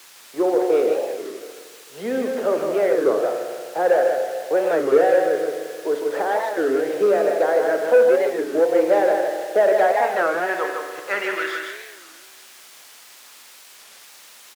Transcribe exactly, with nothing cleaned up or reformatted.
Your head. You come here, look. Had a, when my dad was, was pastor, he had a guy, and I've told you this before, but he had a, he had a guy come down and he was